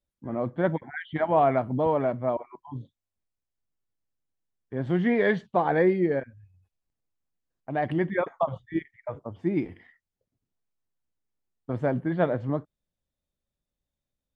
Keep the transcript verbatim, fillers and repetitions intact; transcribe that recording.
ما انا قلت لك ما فيهاش يابا لا خضار ولا ولا رز. يا سوشي قشطه علي. انا اكلتي يا اسطى فسيخ، يا اسطى فسيخ. انت ما سالتنيش على الاسماك.